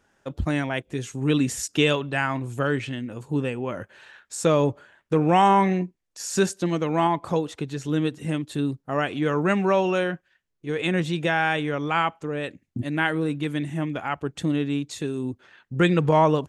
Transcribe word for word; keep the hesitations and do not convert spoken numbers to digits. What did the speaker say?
playing like this really scaled down version of who they were. So the wrong system or the wrong coach could just limit him to, all right, you're a rim roller, you're an energy guy, you're a lob threat, and not really giving him the opportunity to bring the ball up